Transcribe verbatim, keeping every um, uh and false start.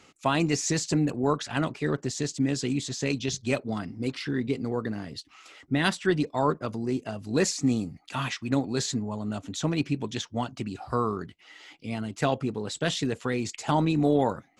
Find a system that works. I don't care what the system is. I used to say, just get one. Make sure you're getting organized. Master the art of, li of listening. Gosh, we don't listen well enough. And so many people just want to be heard. And I tell people, especially the phrase, tell me more.